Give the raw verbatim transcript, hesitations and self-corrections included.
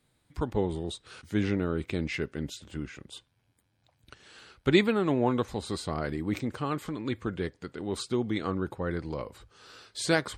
proposals, visionary kinship institutions. But even in a wonderful society, we can confidently predict that there will still be unrequited love. Sex